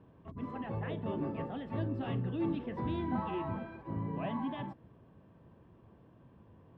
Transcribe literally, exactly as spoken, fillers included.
Ich bin von der Zeitung. Hier soll es irgend so ein grünliches Wesen geben. Wollen Sie dazu?